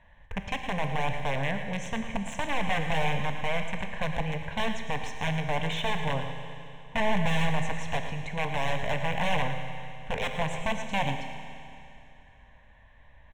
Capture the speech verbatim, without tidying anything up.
Particularly, however, was some considerable way in advance of a company of conscripts on the way to Cherbourg, where a man was expecting to arrive every hour, for it was his duty